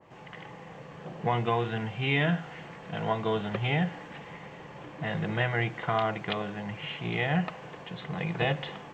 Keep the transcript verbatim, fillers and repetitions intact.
one goes in here and one goes in here, and the memory card goes in here, just like that.